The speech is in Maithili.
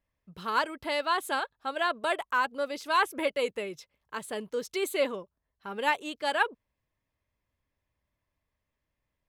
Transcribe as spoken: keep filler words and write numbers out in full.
भार उठयबासँ हमरा बड्ड आत्मविश्वास भेटैत अछि आ सन्तुष्टि सेहो। हमरा ई करब